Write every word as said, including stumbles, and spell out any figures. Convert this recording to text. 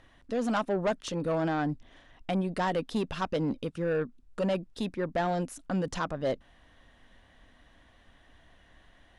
there's an awful ruction going on, and you got to keep hopping if you're going to keep your balance on the top of it.